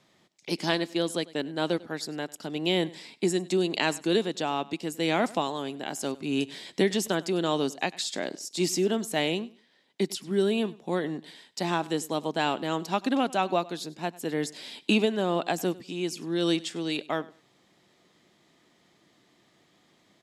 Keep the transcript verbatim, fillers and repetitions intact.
it kind of feels like that another person that's coming in isn't doing as good of a job because they are following the S O P. They're just not doing all those extras. Do you see what I'm saying? It's really important to have this leveled out. Now, I'm talking about dog walkers and pet sitters, even though S O Ps really, truly are